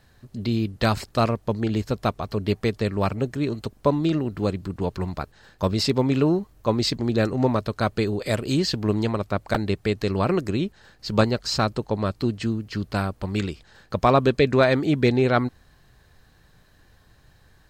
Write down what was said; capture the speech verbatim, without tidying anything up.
di daftar pemilih tetap atau D P T luar negeri untuk pemilu dua ribu dua puluh empat. Komisi Pemilu, Komisi Pemilihan Umum atau K P U R I sebelumnya menetapkan D P T luar negeri sebanyak satu koma tujuh juta pemilih. Kepala B P dua M I Beni Ram